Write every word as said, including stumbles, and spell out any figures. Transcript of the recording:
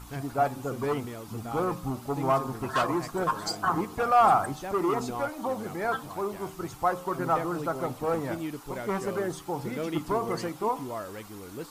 atividade também no campo como agropecuarista e pela experiência e pelo envolvimento. Foi um dos principais coordenadores da campanha. Por que receber esse convite? E pronto, aceitou?